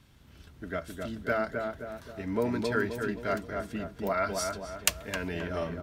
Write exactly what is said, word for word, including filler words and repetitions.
We've got feedback, a momentary feedback, like a feed blast, and a um,